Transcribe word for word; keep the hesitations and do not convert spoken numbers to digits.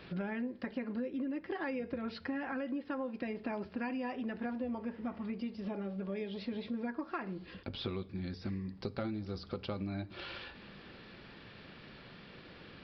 Tak jakby inne kraje troszkę, ale niesamowita jest ta Australia i naprawdę mogę chyba powiedzieć za nas dwoje, że się żeśmy zakochali. Absolutnie, jestem totalnie zaskoczony.